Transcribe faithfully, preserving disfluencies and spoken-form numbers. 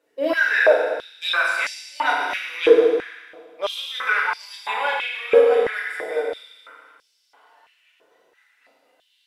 Una de las diez, una tenía problema. Nosotros tenemos noventa y nueve y problema y una que se queda.